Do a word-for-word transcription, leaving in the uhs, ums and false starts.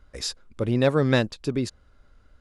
but he never meant to be